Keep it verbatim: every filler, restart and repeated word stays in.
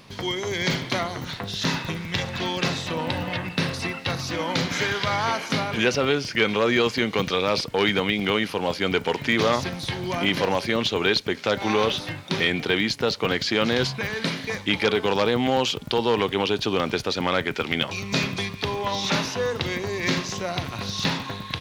Ya sabes que en Radio Ocio encontrarás hoy domingo información deportiva, información sobre espectáculos, entrevistas, conexiones y que recordaremos todo lo que hemos hecho durante esta semana que terminó.